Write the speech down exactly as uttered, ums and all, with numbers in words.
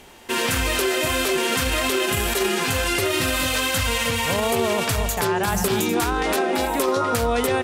તારા સિવાય બીજો કોઈ